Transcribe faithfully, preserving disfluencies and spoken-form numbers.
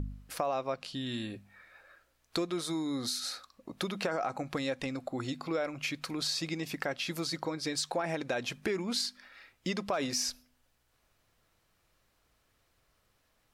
falava que todos os... tudo que a, a companhia tem no currículo eram títulos significativos e condizentes com a realidade de Perus e do país.